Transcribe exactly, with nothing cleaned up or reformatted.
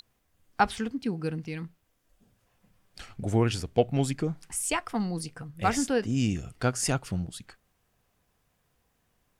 Абсолютно ти го гарантирам. Говориш за поп музика? Всякаква музика. Важното е... Е, как всякаква музика?